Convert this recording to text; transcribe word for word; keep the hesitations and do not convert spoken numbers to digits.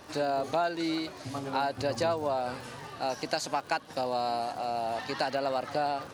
Ada Bali, ada Jawa, kita sepakat bahwa kita adalah warga